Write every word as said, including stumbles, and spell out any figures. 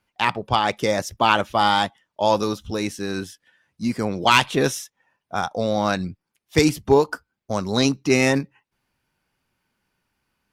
Apple Podcasts, Spotify, all those places. You can watch us uh, on Facebook, on LinkedIn,